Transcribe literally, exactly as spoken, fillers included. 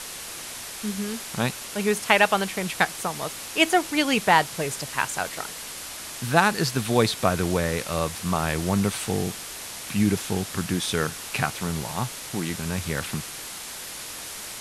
Mm-hmm. Right? Like he was tied up on the train tracks almost. It's a really bad place to pass out drunk. That is the voice, by the way, of my wonderful, beautiful producer, Catherine Law, who you're going to hear from